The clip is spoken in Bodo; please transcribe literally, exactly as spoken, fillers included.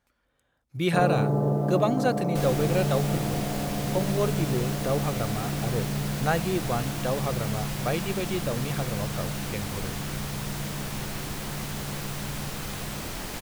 बिहारआ गोबां जाथोनि दावबायग्रा दावफोरखौ कंगोर बिलो दाउ हाग्रामा आरो नागी-बांध दाउ हाग्रामा बायदि बायदि दावनि हाग्रामाफ्राव लेंहरो।